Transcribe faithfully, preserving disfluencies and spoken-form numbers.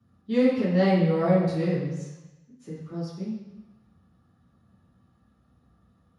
You can name your own tunes, said Crosby.